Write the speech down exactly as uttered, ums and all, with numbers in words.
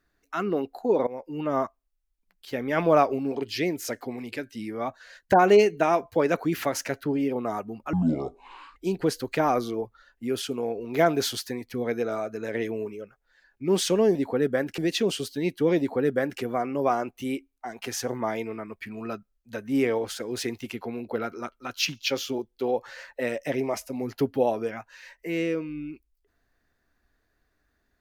hanno ancora una, chiamiamola un'urgenza comunicativa, tale da poi da qui far scaturire un album. Allora, in questo caso io sono un grande sostenitore della, della reunion, non sono di quelle band che invece è un sostenitore di quelle band che vanno avanti anche se ormai non hanno più nulla da dire o, o senti che comunque la, la, la ciccia sotto è, è rimasta molto povera. E, um,